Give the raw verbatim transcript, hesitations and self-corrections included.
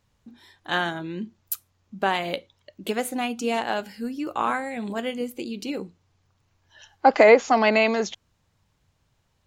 Um, but give us an idea of who you are and what it is that you do. Okay, so my name is